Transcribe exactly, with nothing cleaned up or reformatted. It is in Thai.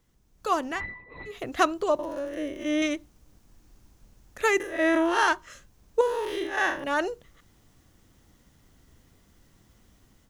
ก่อนนะเห็นทำตัวใครจะรู้ว่าว่านั้น